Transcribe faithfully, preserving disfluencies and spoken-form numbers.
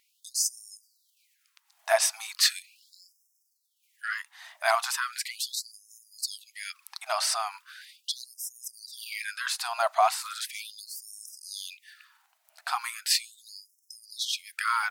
That's me too. Right? And I was just having this conversation, talking about, you know, some, and they're still in that process of just being coming into the relationship with God.